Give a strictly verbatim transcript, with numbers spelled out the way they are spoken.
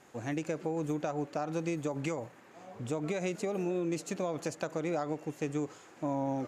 handicap हो जोटा हो तार जदि यज्ञ यज्ञ हो निश्चित भाव चेष्टा करी आग को से जो